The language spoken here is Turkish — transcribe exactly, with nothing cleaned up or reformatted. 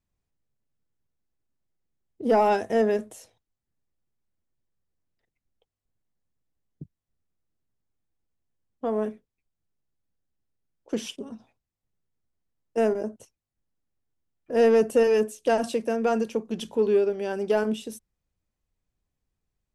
Ya evet. Hava kuşlar. Evet. Evet evet. Gerçekten ben de çok gıcık oluyorum yani. Gelmişiz.